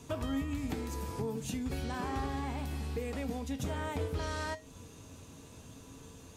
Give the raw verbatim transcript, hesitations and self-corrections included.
a breeze. Won't you fly, baby, won't you try and fly?